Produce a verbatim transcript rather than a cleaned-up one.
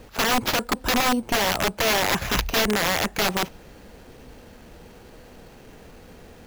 Faint o gwpaneidiau o de a chacennau a gafodd